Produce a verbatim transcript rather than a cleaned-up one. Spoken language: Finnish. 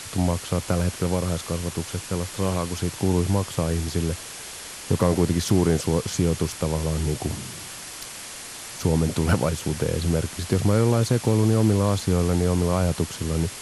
maksaa tällä hetkellä varhaiskasvatuksesta sellaista rahaa, kun siitä kuuluisi maksaa ihmisille, joka on kuitenkin suurin su- sijoitus tavallaan niin kuin Suomen tulevaisuuteen esimerkiksi. Jos mä oon jollain sekoillut niin omilla asioilla, niin omilla ajatuksilla, niin